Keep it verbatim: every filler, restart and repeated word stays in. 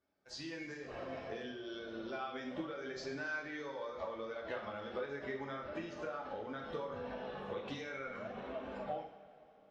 Asciende el, la aventura del escenario o, o lo de la cámara. Me parece que un artista o un actor, cualquier